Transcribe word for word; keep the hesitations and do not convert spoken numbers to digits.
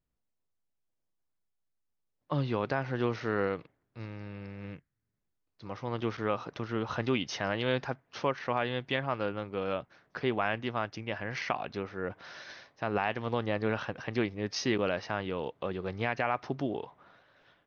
嗯，有，但是就是嗯，怎么说呢，就是很就是很久以前了，因为它说实话，因为边上的那个可以玩的地方景点很少，就是像来这么多年，就是很很久以前就去过了，像有呃有个尼亚加拉瀑布，